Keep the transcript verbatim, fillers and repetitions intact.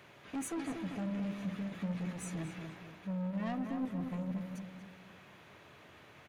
Es un capitán elegido a continuación, Ronaldo Ribeiro.